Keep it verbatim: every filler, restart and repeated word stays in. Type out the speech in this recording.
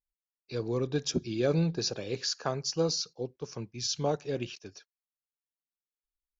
Er wurde zu Ehren des Reichskanzlers Otto von Bismarck errichtet.